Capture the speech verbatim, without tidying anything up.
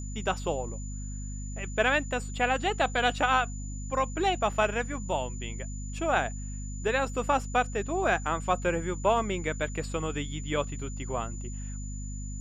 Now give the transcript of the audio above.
fatti da solo. È veramente... Cioè la gente appena c'ha un problema fa il review bombing. Cioè, The Last of Us parte due hanno fatto il review bombing perché sono degli idioti tutti quanti.